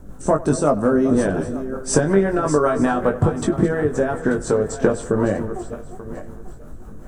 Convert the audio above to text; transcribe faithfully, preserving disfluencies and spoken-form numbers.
fuck this up very easily. Yeah. Send me your number right now, but put two periods after it so it's just for me.